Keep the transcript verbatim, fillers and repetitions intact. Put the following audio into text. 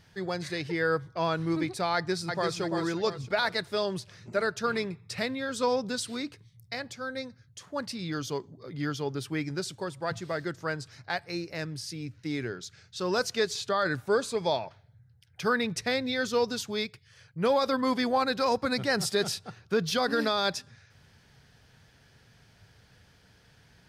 Every Wednesday here on Movie Talk. This is the part of the show where we look back at films that are turning ten years old this week and turning twenty years old, years old this week. And this, of course, brought to you by our good friends at A M C Theaters. So let's get started. First of all, turning ten years old this week, no other movie wanted to open against it. The juggernaut,